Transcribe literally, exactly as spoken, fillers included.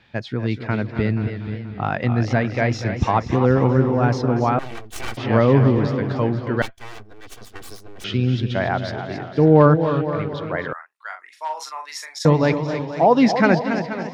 that's really kind of been uh, in the zeitgeist and popular over the last little while. Rowe, who was the co-director of The Mitchells versus the Machines, which I absolutely adore, and he was a writer on Gravity Falls and all these things. So like all these kind of